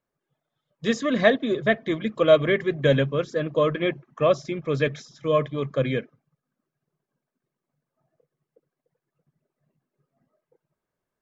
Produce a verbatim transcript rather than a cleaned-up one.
This will help you effectively collaborate with developers and coordinate cross-team projects throughout your career.